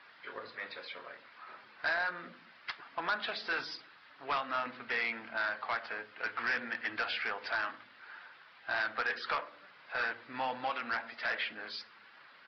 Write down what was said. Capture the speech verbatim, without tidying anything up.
What is Manchester like? Um, well, Manchester's well known for being uh, quite a, a grim industrial town, uh, but it's got a more modern reputation as